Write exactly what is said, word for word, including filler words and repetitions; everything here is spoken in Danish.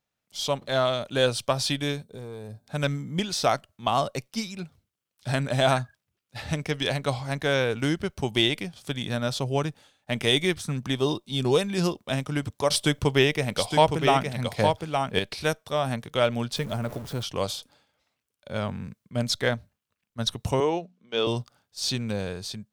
som er, lad os bare sige det, øh, han er mildt sagt meget agil. Han er, han kan, han kan, han kan løbe på vægge, fordi han er så hurtig. Han kan ikke sådan blive ved i en uendelighed, men han kan løbe et godt stykke på vægge, han kan hoppe langt, han, han kan hoppe langt, øh, klatre, han kan gøre alle mulige ting, og han er god til at slås. Um, man skal man skal prøve med sin, uh, sin